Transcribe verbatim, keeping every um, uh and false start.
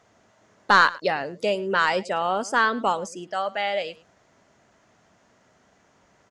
白楊徑買左三磅士多啤梨